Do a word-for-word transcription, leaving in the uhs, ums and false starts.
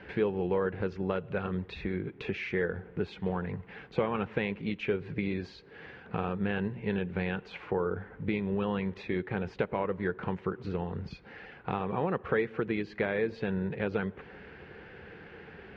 feel the Lord has led them to, to share this morning. So I want to thank each of these uh, men in advance for being willing to kind of step out of your comfort zones. Um, I want to pray for these guys, and as I'm